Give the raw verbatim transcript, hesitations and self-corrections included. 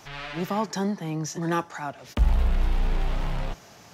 We've all done things we're not proud of.